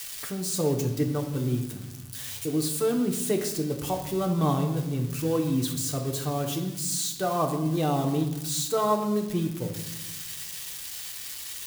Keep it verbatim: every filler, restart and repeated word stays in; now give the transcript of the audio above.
The veteran soldier did not believe them. It was firmly fixed in the popular mind that the employees were sabotaging, starving the army, starving the people.